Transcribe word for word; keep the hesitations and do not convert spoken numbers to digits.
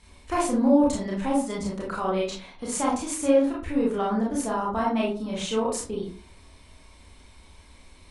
Professor Morton, the president of the college, had set his seal of approval on the bazaar by making a short speech.